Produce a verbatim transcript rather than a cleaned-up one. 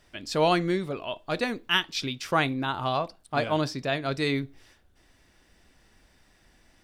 So I move a lot. I don't actually train that hard. I yeah. honestly don't. I do